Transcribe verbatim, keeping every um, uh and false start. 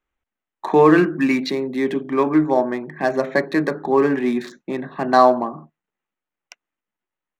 Coral bleaching due to global warming has affected the coral reefs in Hanauma.